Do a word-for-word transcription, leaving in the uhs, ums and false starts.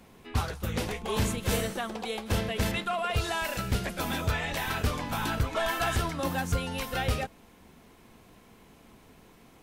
Ahora estoy en ritmo. Y si quieres también yo te invito a bailar. Esto me huele a rumba, rumba. Ponga su mocasín y traiga